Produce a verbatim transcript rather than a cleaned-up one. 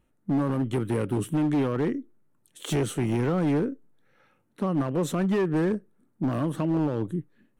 나랑 집대야 두스는 게 요래 제수 예라예 다 나보 산제베 나랑 삼물로기